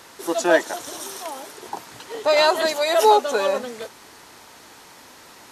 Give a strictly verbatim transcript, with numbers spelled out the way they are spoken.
Poczekaj. To ja zdejmuję buty.